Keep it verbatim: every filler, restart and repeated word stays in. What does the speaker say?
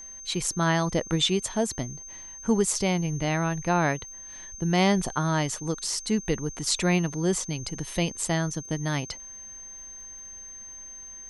She smiled at Brigitte's husband, who was standing there on guard. The man's eyes looked stupid with the strain of listening to the faint sounds of the night.